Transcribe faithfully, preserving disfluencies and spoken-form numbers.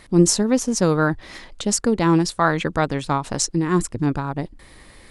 When service is over, just go down as far as your brother's office and ask him about it.